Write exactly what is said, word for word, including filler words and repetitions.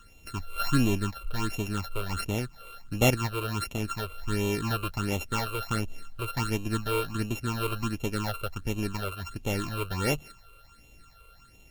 chwilę identifikacji z społecznej. Bardzo wiele mieszkańców lubi to miasto. Zresztą myślę, że gdyby, gdybyśmy nie robili tego miasta, to pewnie by nas tutaj nie było.